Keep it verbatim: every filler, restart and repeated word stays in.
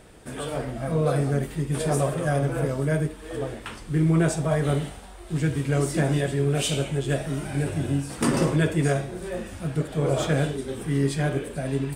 الله يبارك فيك ان شاء الله في اهلك وفي اولادك. بالمناسبه ايضا اجدد له التهنئه بمناسبه نجاح ابنته وابنتنا الدكتوره شهد في شهاده التعليم.